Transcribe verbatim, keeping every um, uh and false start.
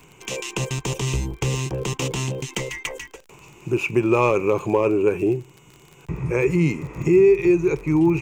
Bismillah ar-Rahman ar-Rahim. Uh, E. A is accused